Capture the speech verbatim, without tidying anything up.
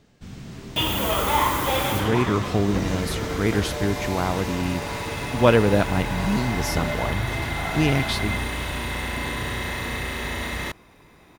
greater holiness or greater spirituality, whatever that might mean to someone, we actually